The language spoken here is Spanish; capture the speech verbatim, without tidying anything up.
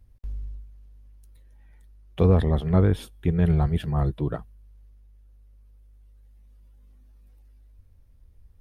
Todas las naves tienen la misma altura.